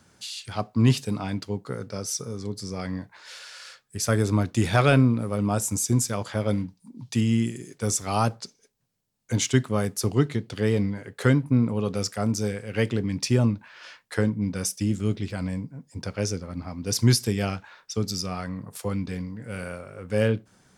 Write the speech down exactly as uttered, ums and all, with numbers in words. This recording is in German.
Ich habe nicht den Eindruck, äh, dass, äh, sozusagen, ich sage jetzt mal, die Herren, äh, weil meistens sind es ja auch Herren, die das Rad ein Stück weit zurückdrehen könnten oder das Ganze reglementieren könnten, dass die wirklich ein Interesse daran haben. Das müsste ja sozusagen von den äh, Wählpersonen